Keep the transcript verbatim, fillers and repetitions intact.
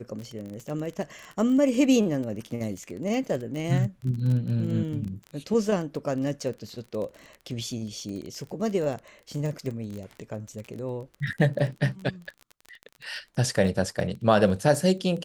るかもしれないです。あんまりた、あんまりヘビーなのはできないですけどね、ただね。うんうんうんうんううん。ん。登山とかになっちゃうとちょっと厳しいし、そこまではしなくてもいいやって感じだけど。うん。確かに確かに。まあでもさ最近